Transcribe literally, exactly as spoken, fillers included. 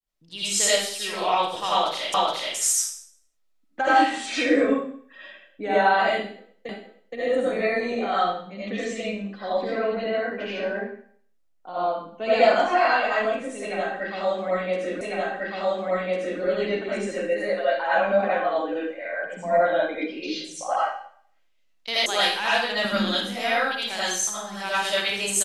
You sift through all the politics. politics. That's true. Yeah, it, it, it is a very um, interesting culture over there for sure. Um, but yeah, that's why I, I like to say that for California, it's a, that for California, it's a really good place to visit, but I don't know if I want to live there. It's more of a vacation spot. It's like, I would never live there because, oh my gosh, everything's